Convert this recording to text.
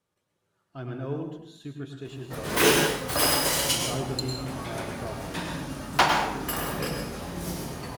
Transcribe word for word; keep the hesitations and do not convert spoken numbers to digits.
I'm an old, superstitious dog, and I believe in bad prophets.